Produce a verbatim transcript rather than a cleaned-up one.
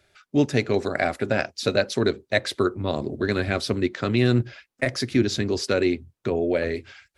will take over after that. So that sort of expert model, we're going to have somebody come in, execute a single study, go away.